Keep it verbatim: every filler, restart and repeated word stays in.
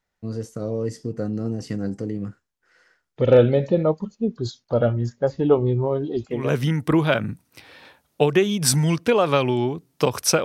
Hemos estado disputando Nacional Tolima. Pues realmente no, porque pues para mí es casi lo mismo el, el que gane. Levým pruhem. Odejít z multilevelu, to chce